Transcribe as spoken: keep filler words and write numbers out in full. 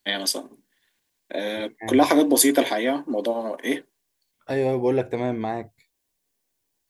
يعني مثلا آه كلها تمام. حاجات بسيطة الحقيقة. موضوع إيه؟ ايوه بقول لك تمام معاك.